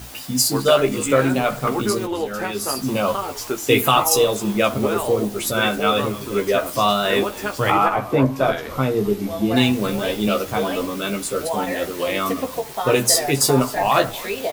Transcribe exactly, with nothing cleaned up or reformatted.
pieces of it. You're starting to have companies in those areas, you know, they thought sales would be up another forty percent, now they think they're going to be up five. Uh, I think that's kind of the beginning when the, you know, the kind of the momentum starts going the other way on them. But it's, it's an odd